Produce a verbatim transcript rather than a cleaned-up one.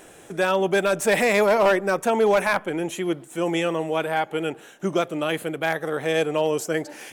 down a little bit, and I'd say, hey, all right, now tell me what happened. And she would fill me in on what happened and who got the knife in the back of their head and all those things.